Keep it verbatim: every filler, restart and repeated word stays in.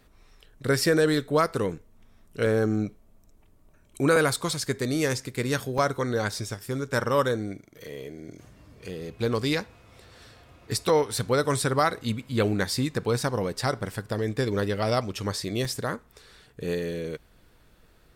Resident Evil cuatro. Eh, una de las cosas que tenía es que quería jugar con la sensación de terror en, en eh, pleno día. Esto se puede conservar y, y aún así te puedes aprovechar perfectamente de una llegada mucho más siniestra. Eh,